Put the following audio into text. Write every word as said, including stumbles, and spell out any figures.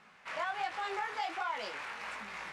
That'll be a fun birthday party.